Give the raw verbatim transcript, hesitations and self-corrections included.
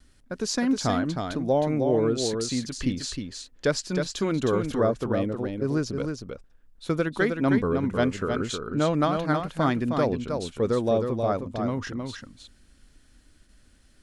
At the same, At the time, same time, to long, to long wars succeeds a peace, peace destined, destined to endure throughout the reign of Elizabeth, Elizabeth, so that a great, so that a great number, number of adventurers, adventurers know not know how to find indulgence, indulgence for their love of violent emotions. emotions.